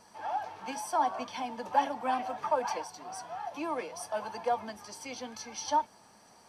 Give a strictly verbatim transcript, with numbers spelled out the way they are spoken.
This site became the battleground for protesters, furious over the government's decision to shut